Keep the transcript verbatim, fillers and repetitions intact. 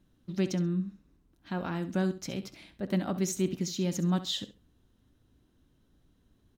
rhythm how I wrote it, but then obviously because she has a much